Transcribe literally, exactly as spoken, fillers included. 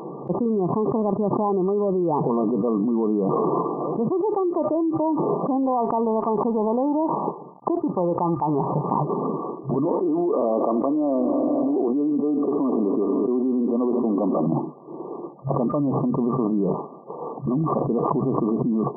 Niña, Sánchez García Seane, moi bo día. Hola, que tal? Moi bo día. Despois de tanto tempo, sendo alcalde do Concello de Leiro, que tipo de campaña se fai? Bueno, eu, a campaña, o día vinte e oito son as eleccións, o día vinte e nove son campaña. A campaña son todos os días, non? Facer as cousas que os vecinos